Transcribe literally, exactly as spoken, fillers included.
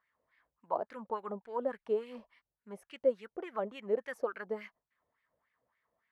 Bathroom போகணும் போல இருக்கே. மிஸ் கிட்ட எப்படி வண்டிய நிறுத்த சொல்றது?